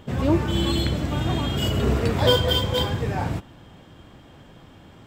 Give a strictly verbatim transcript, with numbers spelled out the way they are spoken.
क्यों